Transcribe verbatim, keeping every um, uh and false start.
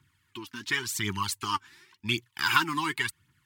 Chelsea vastaan, niin hän on oikeasti